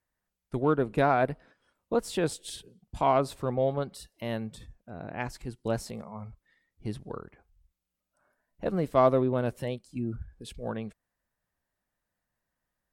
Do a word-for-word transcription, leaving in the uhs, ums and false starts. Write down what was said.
the Word of God, let's just pause for a moment and uh, ask His blessing on His Word. Heavenly Father, we want to thank you this morning